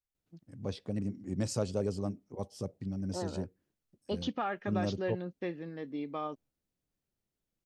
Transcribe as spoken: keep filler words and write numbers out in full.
Başka ne bileyim mesajlar yazılan WhatsApp bilmem ne mesajı. Evet. e, Ekip Bunları to- arkadaşlarının sezinlediği bazı.